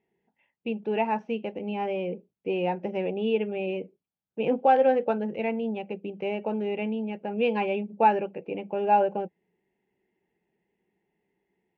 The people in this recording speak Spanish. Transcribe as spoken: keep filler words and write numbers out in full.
Pinturas así que tenía de de antes de venirme, vi un cuadro de cuando era niña, que pinté de cuando yo era niña también, ahí hay un cuadro que tiene colgado de cuando